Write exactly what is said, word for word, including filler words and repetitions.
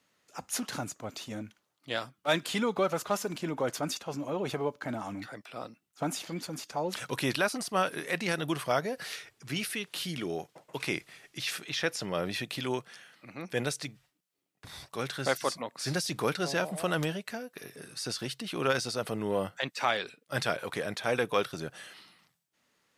abzutransportieren. Ja. Weil ein Kilo Gold, was kostet ein Kilo Gold? zwanzigtausend Euro? Ich habe überhaupt keine Ahnung. Kein Plan. zwanzig, fünfundzwanzigtausend? Okay, lass uns mal, Eddie hat eine gute Frage. Wie viel Kilo, okay, ich, ich schätze mal, wie viel Kilo, mhm. wenn das die Goldreserven, sind das die Goldreserven oh. von Amerika? Ist das richtig oder ist das einfach nur? Ein Teil. Ein Teil, okay, ein Teil der Goldreserven.